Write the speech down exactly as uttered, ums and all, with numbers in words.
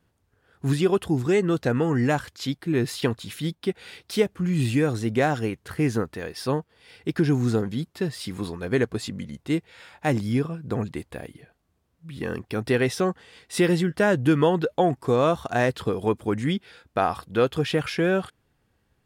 Vous y retrouverez notamment l'article scientifique qui à plusieurs égards est très intéressant et que je vous invite, si vous en avez la possibilité, à lire dans le détail. Bien qu'intéressants, ces résultats demandent encore à être reproduits par d'autres chercheurs